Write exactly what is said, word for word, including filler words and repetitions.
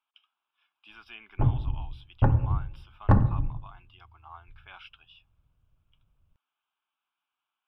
Diese sehen genauso aus wie die normalen Ziffern, haben aber einen diagonalen Querstrich.